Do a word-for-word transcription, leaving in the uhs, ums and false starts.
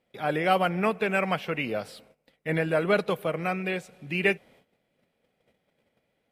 alegaban no tener mayorías. En el de Alberto Fernández, directo